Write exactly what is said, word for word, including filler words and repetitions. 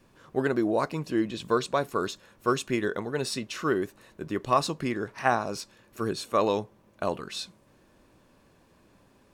We're going to be walking through just verse by verse, First Peter, and we're going to see truth that the Apostle Peter has for his fellow elders.